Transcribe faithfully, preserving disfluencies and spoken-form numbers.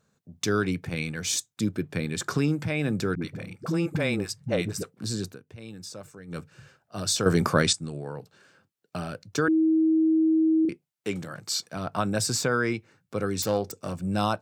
dirty pain or stupid pain. There's clean pain and dirty pain. Clean pain is, hey, this, this is just the pain and suffering of uh, serving Christ in the world. Uh, dirty ignorance, uh, unnecessary, but a result of not